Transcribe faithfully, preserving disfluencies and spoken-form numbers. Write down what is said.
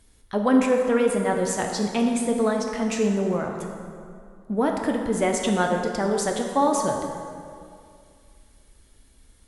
I wonder if there is another such in any civilized country in the world. What could have possessed her mother to tell her such a falsehood?